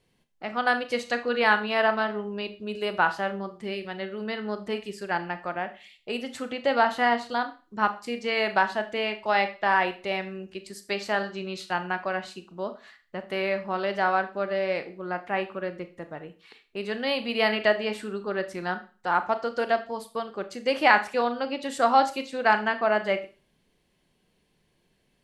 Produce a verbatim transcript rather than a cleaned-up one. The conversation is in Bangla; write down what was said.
এখন আমি চেষ্টা করি আমি আর আমার রুমমেট মিলে বাসার মধ্যেই মানে রুমের মধ্যেই কিছু রান্না করার। এই যে ছুটিতে বাসায় আসলাম, ভাবছি যে বাসাতে কয়েকটা আইটেম কিছু স্পেশাল জিনিস রান্না করা শিখবো, যাতে হলে যাওয়ার পরে ওগুলা ট্রাই করে দেখতে পারি। এই জন্য এই বিরিয়ানিটা দিয়ে শুরু করেছিলাম। তো আপাতত এটা পোস্টপোন করছি, দেখি আজকে অন্য কিছু সহজ কিছু রান্না করা যায়।